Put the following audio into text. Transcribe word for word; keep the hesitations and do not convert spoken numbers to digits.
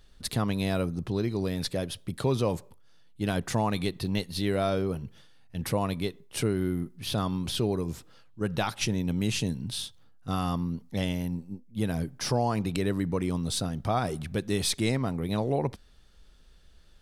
It's coming out of the political landscapes because of, you know, trying to get to net zero and, and trying to get to some sort of reduction in emissions um, and, you know, trying to get everybody on the same page. But they're scaremongering. And a lot of